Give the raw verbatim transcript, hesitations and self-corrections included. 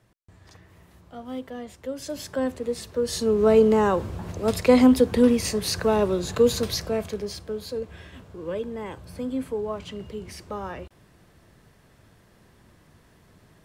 Alright guys, go subscribe to this person right now. Let's get him to thirty subscribers. Go subscribe to this person right now. Thank you for watching. Peace. Bye.